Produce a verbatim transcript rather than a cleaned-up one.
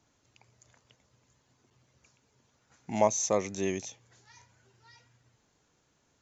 массаж девять